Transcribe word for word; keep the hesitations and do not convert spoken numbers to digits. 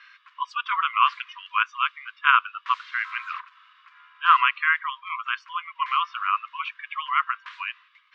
I'll switch over to mouse control by selecting the tab in the puppetry window. Now my character will move as I slowly move my mouse around the motion control reference point.